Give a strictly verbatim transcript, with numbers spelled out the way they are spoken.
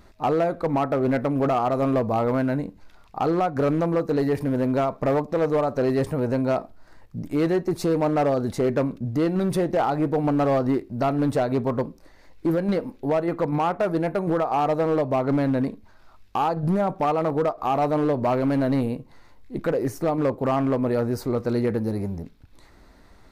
అల్లా యొక్క మాట వినటం కూడా ఆరాధనలో భాగమేనని అల్లా గ్రంథంలో తెలియజేసిన విధంగా, ప్రవక్తల ద్వారా తెలియజేసిన విధంగా ఏదైతే చేయమన్నారో అది చేయటం, దేని నుంచి అయితే ఆగిపోమన్నారో అది దాని నుంచి ఆగిపోవటం, ఇవన్నీ వారి యొక్క మాట వినటం కూడా ఆరాధనలో భాగమేనని, ఆజ్ఞా పాలన కూడా ఆరాధనలో భాగమేనని ఇక్కడ ఇస్లాంలో, ఖురాన్లో మరియు హదీసుల్లో తెలియజేయడం జరిగింది.